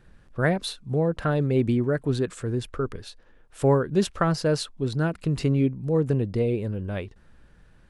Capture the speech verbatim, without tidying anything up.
Perhaps more time may be requisite for this purpose, for this process was not continued more than a day and a night.